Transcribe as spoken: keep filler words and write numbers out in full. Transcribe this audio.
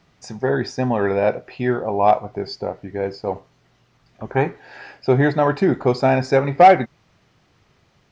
it's very similar to that. Appear a lot with this stuff, you guys. So, okay. So here's number two, cosine of seventy-five degrees.